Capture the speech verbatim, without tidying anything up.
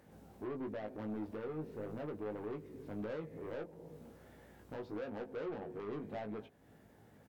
We'll be back one of these days for another drill a week someday, we hope. Most of them hope they won't be. The time gets